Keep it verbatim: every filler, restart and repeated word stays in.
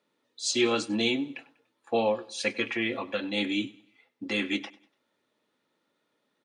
She was named for Secretary of the Navy David